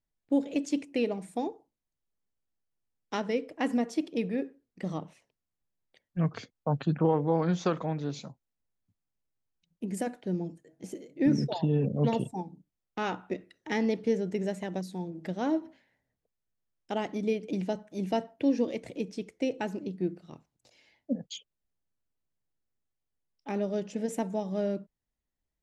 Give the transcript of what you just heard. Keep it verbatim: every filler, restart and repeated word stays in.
pour étiqueter l'enfant avec asthmatique aigu grave. Ok. Donc, il doit avoir une seule condition. Exactement. C'est- Une fois Qui est... Ok. l'enfant a un épisode d'exacerbation grave, alors il est, il va, il va toujours être étiqueté asthme aigu grave. Alors, euh, tu veux savoir euh,